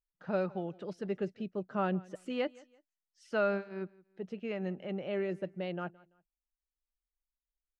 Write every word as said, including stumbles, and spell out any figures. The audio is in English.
cohort, also because people can't see it. So particularly in, in areas that may not